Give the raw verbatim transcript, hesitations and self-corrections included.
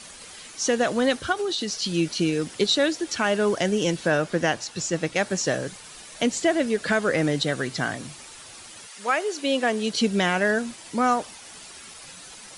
so that when it publishes to YouTube, it shows the title and the info for that specific episode, instead of your cover image every time. Why does being on YouTube matter? Well,